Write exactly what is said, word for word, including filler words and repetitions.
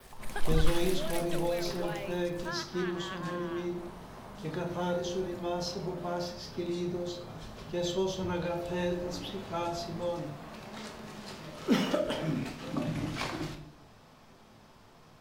και ζωής χορηγός ελθέ και σκήνους ομονημή και καθάρισον ημάς από πάσης κυλίδος και σώσον αγαθέ της ψυχάς ημών.